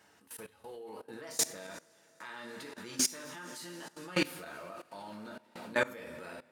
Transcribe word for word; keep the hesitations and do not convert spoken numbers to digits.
Fred Hall, Leicester, and the Southampton Mayflower on November